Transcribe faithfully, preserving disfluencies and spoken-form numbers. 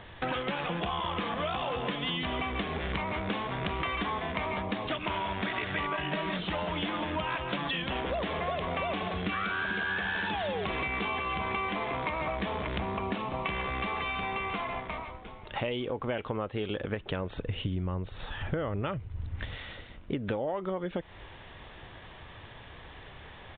Hej och välkomna till veckans Hymans hörna. Idag har vi faktiskt